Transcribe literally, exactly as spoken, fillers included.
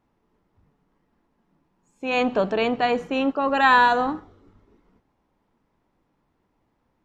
ciento treinta y cinco grados